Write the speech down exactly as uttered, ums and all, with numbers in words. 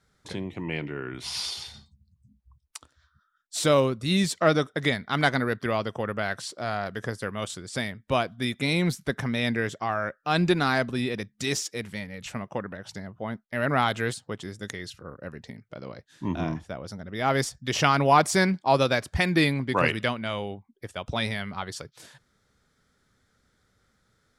Okay. Commanders. So these are the, again, I'm not going to rip through all the quarterbacks uh, because they're mostly the same, but the games the Commanders are undeniably at a disadvantage from a quarterback standpoint. Aaron Rodgers, which is the case for every team, by the way, mm-hmm. uh, if that wasn't going to be obvious. Deshaun Watson, although that's pending because right. we don't know if they'll play him, obviously.